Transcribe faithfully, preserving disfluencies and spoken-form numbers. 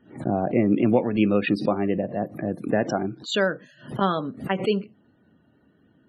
uh, and, and what were the emotions behind it at that at that time? Sure. Um, I think